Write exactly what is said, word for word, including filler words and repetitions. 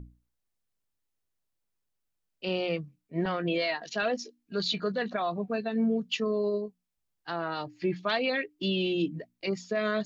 Eh, no, ni idea. ¿Sabes? Los chicos del trabajo juegan mucho a Free Fire y esa